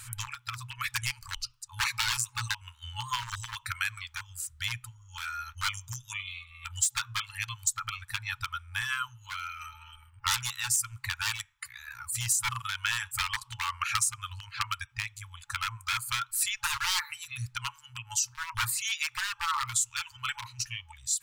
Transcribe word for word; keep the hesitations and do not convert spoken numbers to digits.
في الجوله الثالثه دول محتاجين بروجكت. واحده عايزه تهرب من امها، وهو كمان الجو في بيته ولجوءه للمستقبل غير المستقبل اللي كان يتمناه. وعلي قاسم كذلك في سر ما في علاقته بعم حسن اللي هو محمد التاجي والكلام ده. ففي دواعي لاهتمامهم بالمشروع، وفي اجابه على سؤال هم ليه ما راحوش للبوليس.